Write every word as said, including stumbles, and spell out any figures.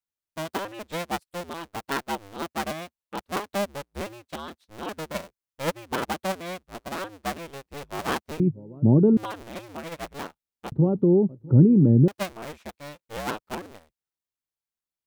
પોતાની જે વસ્તુમાં ટકાપણ ન પડે અથવા તો બુદ્ધિની ચાંચ ન ડૂબે એવી બાબતોને ભગવાન ભરી લીધી હોવાથી મોડલમાં નહીં મળી રહ્યા અથવા તો ઘણી મહેનતે મળી શકે એવા કણને